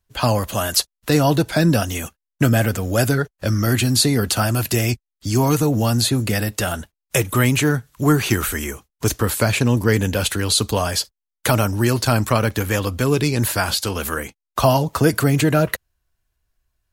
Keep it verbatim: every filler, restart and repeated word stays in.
power plants, they all depend on you. No matter the weather, emergency, or time of day, you're the ones who get it done. At Grainger, we're here for you with professional-grade industrial supplies. Count on real-time product availability and fast delivery. Call, click Grainger dot com.